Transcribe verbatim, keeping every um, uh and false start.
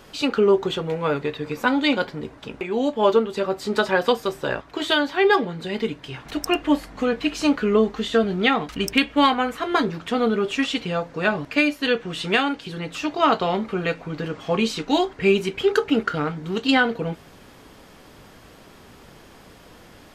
픽싱 글로우 쿠션 뭔가 여기 되게 쌍둥이 같은 느낌. 이 버전도 제가 진짜 잘 썼었어요. 쿠션 설명 먼저 해드릴게요. 투쿨포스쿨 픽싱 글로우 쿠션은요, 리필 포함한 삼만 육천 원으로 출시되었고요. 케이스를 보시면 기존에 추구하던 블랙 골드를 버리시고 베이지 핑크핑크한 누디한 그런